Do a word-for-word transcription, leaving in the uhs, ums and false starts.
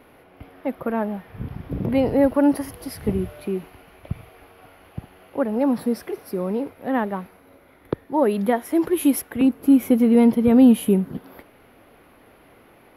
Ecco raga, quarantasette iscritti. Ora andiamo su iscrizioni. Raga, voi da semplici iscritti siete diventati amici.